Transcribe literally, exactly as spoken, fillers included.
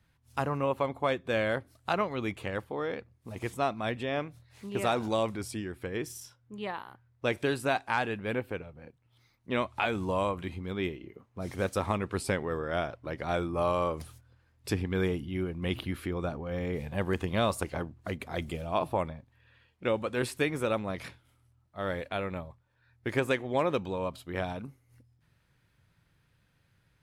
I don't know if I'm quite there. I don't really care for it. Like, it's not my jam because yeah. I love to see your face. Yeah. Like, there's that added benefit of it. You know, I love to humiliate you. Like, that's one hundred percent where we're at. Like, I love to humiliate you and make you feel that way and everything else. Like, I, I, I get off on it. You know, but there's things that I'm like, all right, I don't know. Because, like, one of the blow-ups we had,